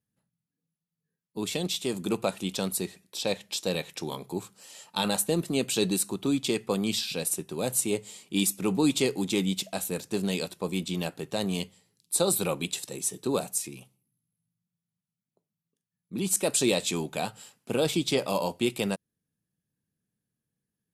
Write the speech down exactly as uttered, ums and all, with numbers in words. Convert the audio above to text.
Usiądźcie w grupach liczących trzech czterech członków, a następnie przedyskutujcie poniższe sytuacje i spróbujcie udzielić asertywnej odpowiedzi na pytanie, co zrobić w tej sytuacji. Bliska przyjaciółka prosi cię o opiekę nad